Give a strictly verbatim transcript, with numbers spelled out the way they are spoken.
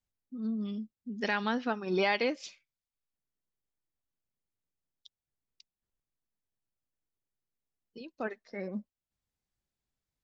Mm, dramas familiares. Sí, porque